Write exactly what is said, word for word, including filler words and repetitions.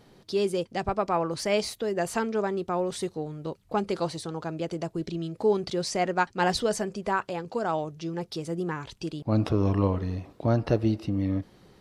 chiese da Papa Paolo sesto e da San Giovanni Paolo secondo. Quante cose sono cambiate da quei primi incontri, osserva, ma la sua santità è ancora oggi una chiesa di martiri. Quanto dolore, quanta vittime.